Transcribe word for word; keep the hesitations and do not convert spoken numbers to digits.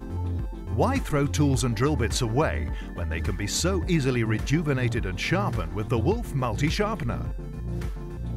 Why throw tools and drill bits away when they can be so easily rejuvenated and sharpened with the Wolf Multi Sharpener?